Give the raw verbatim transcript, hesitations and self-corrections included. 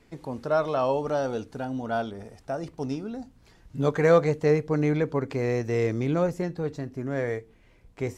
Encontrar la obra de Beltrán Morales, ¿está disponible? No creo que esté disponible porque desde mil novecientos ochenta y nueve que